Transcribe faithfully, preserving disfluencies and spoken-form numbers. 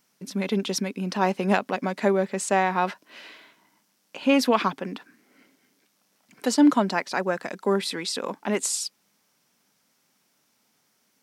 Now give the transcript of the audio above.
I didn't just make the entire thing up like my co-workers say I have. Here's what happened. For some context, I work at a grocery store, and it's